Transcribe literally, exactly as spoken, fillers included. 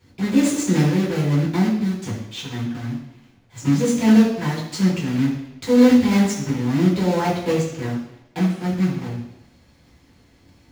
In his slowly wearing and eating, she went on, as Missus Campbell crowded tottering, tall and pants belonging to a white-faced girl, and frightened her.